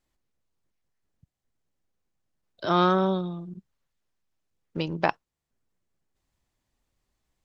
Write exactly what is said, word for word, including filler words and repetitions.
嗯，明白。